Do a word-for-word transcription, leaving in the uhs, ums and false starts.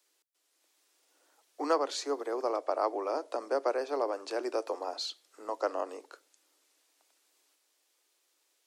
Una versió breu de la paràbola també apareix a l'Evangeli de Tomàs, no canònic.